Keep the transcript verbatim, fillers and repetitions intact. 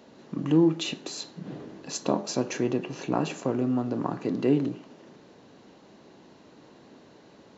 Blue chips stocks are traded with large volume on the market daily.